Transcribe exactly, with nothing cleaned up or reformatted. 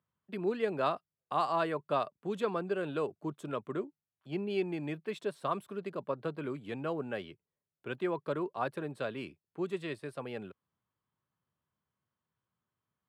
వాటి మూల్యంగా ఆ ఆ యొక్క పూజ మందిరంలో కూర్చున్నప్పుడు ఇన్ని ఇన్ని నిర్దిష్ట సాంస్కృతిక పద్ధతులు ఎన్నో ఉన్నాయి. ప్రతి ఒక్కరూ ఆచరించాలి పూజ చేసే సమయంలో.